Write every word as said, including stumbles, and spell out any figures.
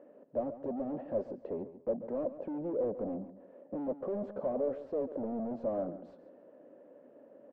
Dot did not hesitate, but dropped through the opening, and the prince caught her safely in his arms.